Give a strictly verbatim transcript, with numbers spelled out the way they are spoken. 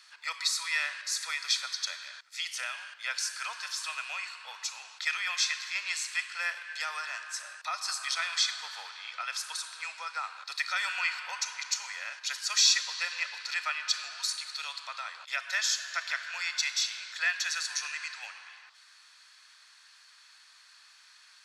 i opisuję swoje doświadczenie. Widzę, jak z groty w stronę moich oczu kierują się dwie niezwykle białe ręce. Palce zbliżają się powoli, ale w sposób nieubłagany. Dotykają moich oczu i czuję, że coś się ode mnie odrywa niczym łuski, które odpadają. Ja też, tak jak moje dzieci, klęczę ze złożonymi dłońmi.